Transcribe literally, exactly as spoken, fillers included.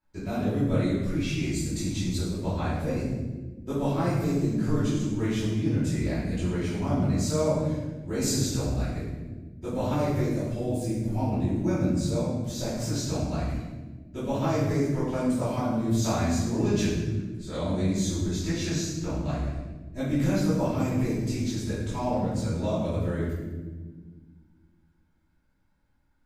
that not everybody appreciates the teachings of the Baha'i Faith. The Baha'i Faith encourages racial unity and interracial harmony, so racists don't like it. The Baha'i Faith upholds the equality of women, so sexists don't like it. The Baha'i Faith proclaims the harmony of science and religion, so the superstitious don't like it. And because the Baha'i Faith teaches that tolerance and love are the very